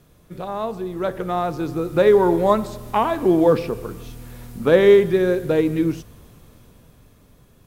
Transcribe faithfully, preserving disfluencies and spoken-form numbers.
Gentiles, he recognizes that they were once idol worshipers. They did. They knew